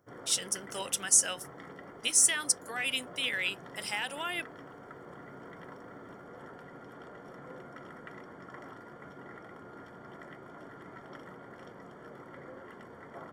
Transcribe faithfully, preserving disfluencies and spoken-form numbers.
and thought to myself, this sounds great in theory, but how do I...